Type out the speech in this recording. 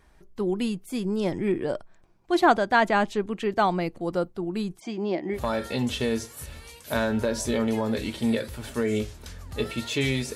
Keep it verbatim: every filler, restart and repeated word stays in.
独立纪念日了。不晓得大家知不知道美国的独立纪念日 five inches and that's the only one that you can get for free if you choose